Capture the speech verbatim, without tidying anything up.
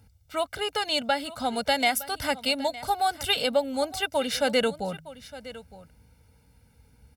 প্রকৃত নির্বাহী ক্ষমতা ন্যস্ত থাকে মুখ্যমন্ত্রী এবং মন্ত্রিপরিষদের ওপর।